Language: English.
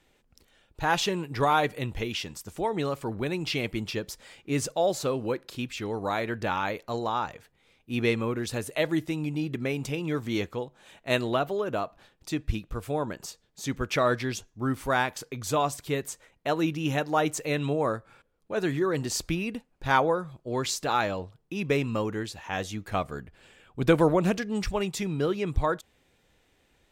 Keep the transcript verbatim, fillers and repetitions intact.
Passion, drive, and patience. The formula for winning championships is also what keeps your ride or die alive. eBay Motors has everything you need to maintain your vehicle and level it up to peak performance. Superchargers, roof racks, exhaust kits, L E D headlights, and more. Whether you're into speed, power, or style, eBay Motors has you covered. With over one hundred twenty-two million parts,